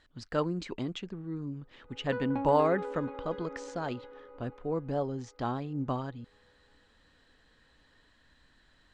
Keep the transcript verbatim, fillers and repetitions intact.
was going to enter the room which had been barred from public sight by poor Bella's dying body.